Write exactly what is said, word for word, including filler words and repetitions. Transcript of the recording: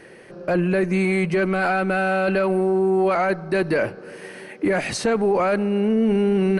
الذي جمع مالا وعدده يحسب أن